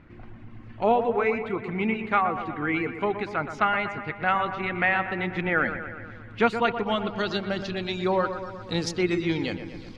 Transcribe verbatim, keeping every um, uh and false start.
all the way to a community college degree and focus on science and technology and math and engineering, just like the one the President mentioned in New York in his State of the Union.